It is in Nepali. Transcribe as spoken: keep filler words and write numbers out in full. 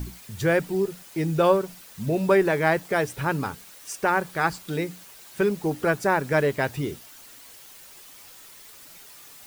जयपुर, इन्दौर, मुम्बई लगायतका स्थानमा स्टार कास्टले फिल्मको प्रचार गरेका थिए।